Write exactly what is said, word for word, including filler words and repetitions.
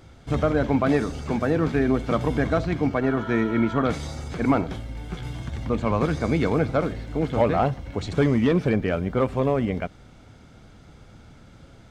Esta tarde a compañeros, compañeros de nuestra propia casa y compañeros de emisoras hermanas. Don Salvador Escamilla, buenas tardes. ¿Cómo está usted? Hola, pues estoy muy bien frente al micrófono y encantado.